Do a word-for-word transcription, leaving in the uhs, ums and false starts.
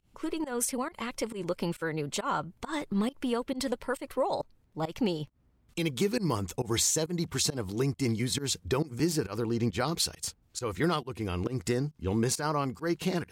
including those who aren't actively looking for a new job, but might be open to the perfect role, like me. In a given month, over seventy percent of LinkedIn users don't visit other leading job sites. So if you're not looking on LinkedIn, you'll miss out on great candidates